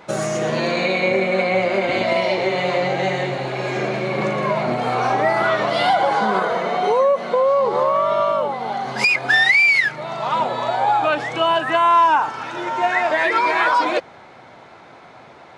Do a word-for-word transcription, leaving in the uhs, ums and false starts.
Gostosa!